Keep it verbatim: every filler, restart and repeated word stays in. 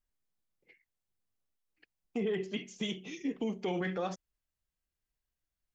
Sí, sí, justo me estaba